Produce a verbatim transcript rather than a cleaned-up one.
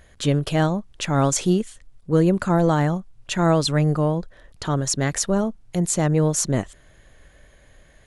Jim Kell, Charles Heath, William Carlisle, Charles Ringgold, Thomas Maxwell, and Samuel Smith.